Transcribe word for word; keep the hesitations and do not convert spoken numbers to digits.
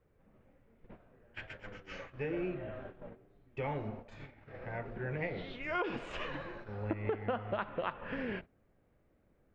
They don't have grenades. Yes! Lame.